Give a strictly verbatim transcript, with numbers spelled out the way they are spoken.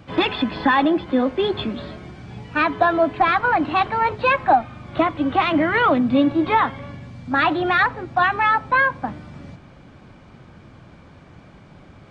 Six exciting still features. Have Fun Will Travel and Heckle and Jekyll. Captain Kangaroo and Dinky Duck. Mighty Mouse and Farmer Alfalfa.